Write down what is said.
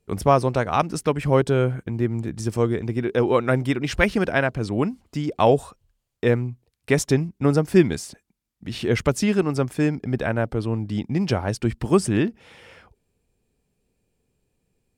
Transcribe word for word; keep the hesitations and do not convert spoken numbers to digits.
Und zwar Sonntagabend ist, glaube ich, heute, in dem diese Folge in der geht, äh, online geht. Und ich spreche mit einer Person, die auch ähm, Gästin in unserem Film ist. Ich äh, spaziere in unserem Film mit einer Person, die Ninja heißt, durch Brüssel.